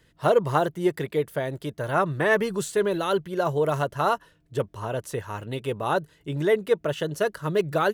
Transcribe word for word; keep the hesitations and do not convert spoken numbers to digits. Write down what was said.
हर भारतीय cricket fan की तरह मैं भी गुस्से में लाल पीला हो रहा था जब भारत से हारने के बाद इंग्लैंड के प्रशंसक हमें गालियाँ